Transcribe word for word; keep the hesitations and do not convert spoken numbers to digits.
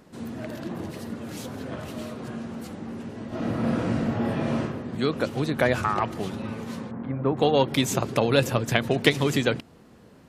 如果好似計下盤，見到嗰個結實度咧，就鄭普京好似就。